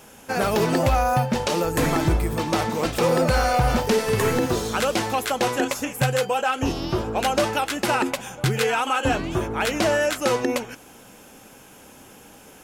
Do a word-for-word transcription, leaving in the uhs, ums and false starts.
Now all of them are looking for my control now. I don't be custom but tell chicks that they bother me. I'm on no capital, we they hammer them. I ain't so